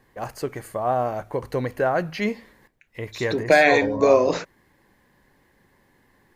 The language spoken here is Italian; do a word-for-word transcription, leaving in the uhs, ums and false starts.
ragazzo che fa cortometraggi e che adesso Stupendo.